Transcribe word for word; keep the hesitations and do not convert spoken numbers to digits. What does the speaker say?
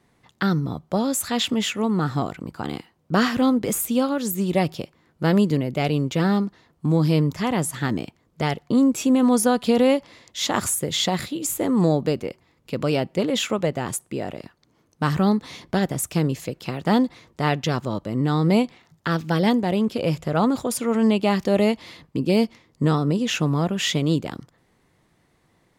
اما باز خشمش رو مهار میکنه. بهرام بسیار زیرکه و میدونه در این جمع مهمتر از همه در این تیم مذاکره شخص شخیص موبده که باید دلش رو به دست بیاره. بهرام بعد از کمی فکر کردن در جواب نامه اولاً برای اینکه احترام خسرو رو نگه داره میگه نامه شما رو شنیدم.